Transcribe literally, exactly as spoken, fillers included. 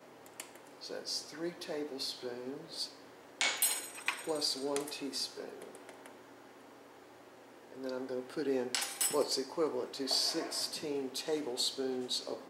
So that's three tablespoons plus one teaspoon. And then I'm going to put in what's equivalent to sixteen tablespoons of